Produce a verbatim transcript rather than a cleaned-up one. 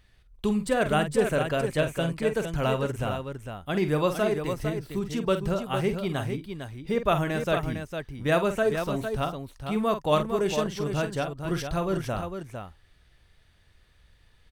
तुमच्या राज्य सरकारच्या संकेतस्थळावर जा आणि व्यवसाय तेथे सूचीबद्ध आहे की नाही हे पाहण्यासाठी व्यावसायिक संस्था किंवा कॉर्पोरेशन शोधाच्या पृष्ठावर जा.